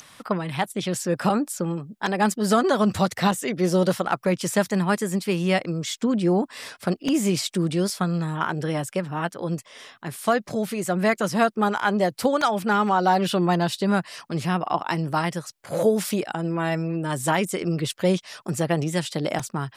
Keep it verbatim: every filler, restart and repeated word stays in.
Willkommen, ein herzliches Willkommen zu einer ganz besonderen Podcast-Episode von Upgrade Yourself, denn heute sind wir hier im Studio von Easy Studios von Andreas Gebhardt und ein Vollprofi ist am Werk, das hört man an der Tonaufnahme alleine schon meiner Stimme und ich habe auch ein weiteres Profi an meiner Seite im Gespräch und sage an dieser Stelle erstmal